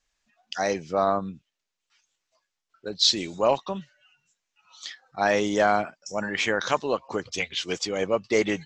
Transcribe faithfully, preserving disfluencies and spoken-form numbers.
I've, um, let's see, welcome. I uh, wanted to share a couple of quick things with you. I've updated